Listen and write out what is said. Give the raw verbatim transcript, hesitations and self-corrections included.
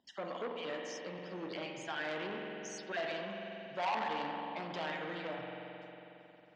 from opiates include anxiety, sweating, vomiting, and diarrhea.